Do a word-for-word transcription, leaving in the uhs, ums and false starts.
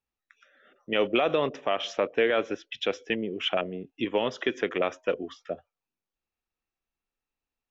"Miał bladą twarz satyra ze spiczastymi uszami i wąskie ceglaste usta."